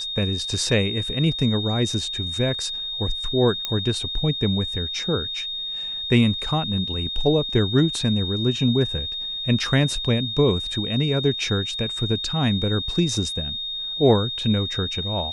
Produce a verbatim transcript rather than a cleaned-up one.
left, that is to say, if anything arises to vex or thwart or disappoint them with their church, they incontinently pull up their roots and their religion with it, and transplant both to any other church that for the time better pleases them, or to no church at all.